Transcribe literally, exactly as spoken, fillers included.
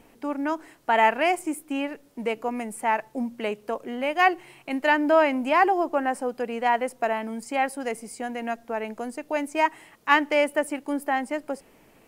turno para resistir de comenzar un pleito legal, entrando en diálogo con las autoridades para anunciar su decisión de no actuar en consecuencia. Ante estas circunstancias, pues